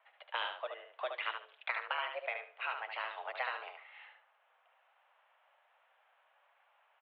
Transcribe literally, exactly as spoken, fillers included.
คนคนทำการบ้านที่เป็นพระบัญชาของพระเจ้าเนี่ย